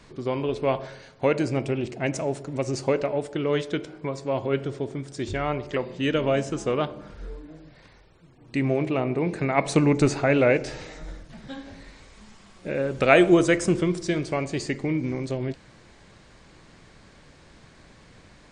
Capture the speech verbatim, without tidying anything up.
Besonderes war, heute ist natürlich eins, auf, was ist heute aufgeleuchtet, was war heute vor fünfzig Jahren? Ich glaube, jeder weiß es, oder? Die Mondlandung, ein absolutes Highlight. Äh, drei Uhr sechsundfünfzig und zwanzig Sekunden unserer